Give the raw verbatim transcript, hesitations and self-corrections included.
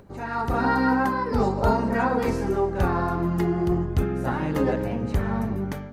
ชาวฟ้าลูกอมพระวิษณุกรรมสายเลือดแห่งชา